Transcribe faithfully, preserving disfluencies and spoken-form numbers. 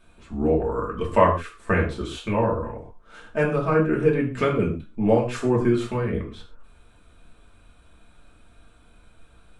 roar, the fox Francis snarl, and the hydra-headed Clement launch forth his flames.